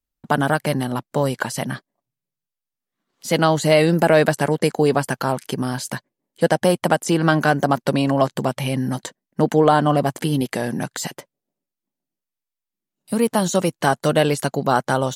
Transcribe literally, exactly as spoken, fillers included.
tapana rakennella poikasena. Se nousee ympäröivästä rutikuivasta kalkkimaasta, jota peittävät silmän kantamattomiin ulottuvat hennot, nupullaan olevat viiniköynnökset. Yritän sovittaa todellista kuvaa talosta